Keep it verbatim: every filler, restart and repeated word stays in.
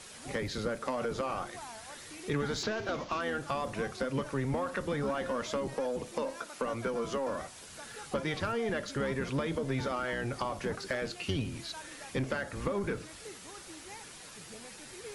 cases that caught his eye. It was a set of iron objects that looked remarkably like our so-called hook from Villa Zorra. But the Italian excavators labeled these iron objects as keys, in fact votive